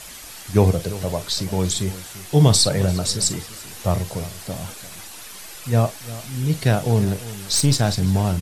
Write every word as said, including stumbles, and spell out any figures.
johdatettavaksi voisi omassa elämässäsi tarkoittaa? Ja mikä on sisäisen maailman